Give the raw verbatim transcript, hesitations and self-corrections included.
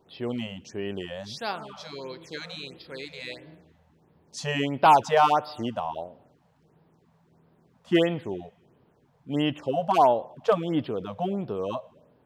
求你垂怜。上主，求你垂怜。请大家祈祷。天主，你酬报正义者的功德，